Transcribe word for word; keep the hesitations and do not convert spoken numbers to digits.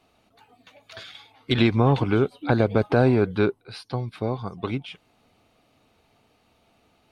Il est mort le à la bataille de Stamford Bridge.